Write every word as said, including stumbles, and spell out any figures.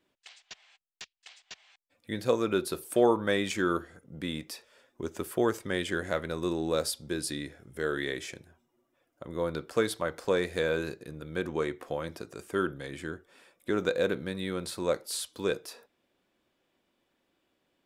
You can tell that it's a four measure beat, with the fourth measure having a little less busy variation. I'm going to place my playhead in the midway point at the third measure, go to the edit menu and select split.